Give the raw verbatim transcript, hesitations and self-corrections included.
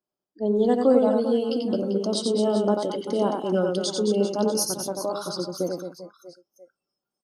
Gainerako eragileekin berdintasunean bat egitea edo hauteskundeetan zartakoa jasotzea.